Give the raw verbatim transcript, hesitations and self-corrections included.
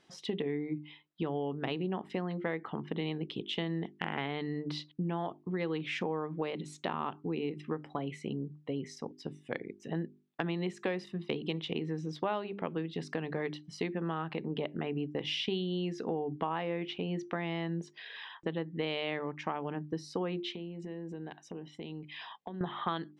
to do. You're maybe not feeling very confident in the kitchen and not really sure of where to start with replacing these sorts of foods. And I mean, this goes for vegan cheeses as well. You're probably just going to go to the supermarket and get maybe the Sheese or bio cheese brands that are there, or try one of the soy cheeses and that sort of thing, on the hunt